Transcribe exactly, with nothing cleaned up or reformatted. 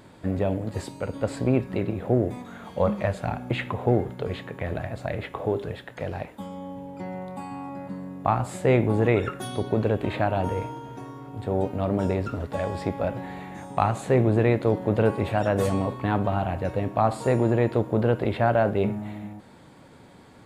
बन जाऊं जिस पर तस्वीर तेरी हो, और ऐसा इश्क हो तो इश्क कहलाए, ऐसा इश्क हो तो इश्क कहलाए। पास से गुजरे तो कुदरत इशारा दे, जो नॉर्मल डेज में होता है उसी पर। पास से गुजरे तो कुदरत इशारा दे, हम अपने आप बाहर आ जाते हैं। पास से गुजरे तो कुदरत इशारा दे,